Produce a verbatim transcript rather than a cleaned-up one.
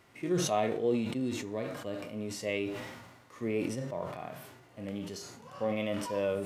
computer side, all you do is you right click and you say create zip archive, and then you just bring it into